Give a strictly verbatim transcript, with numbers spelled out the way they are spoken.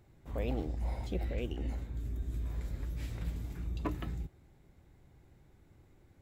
Raining. Keep raining.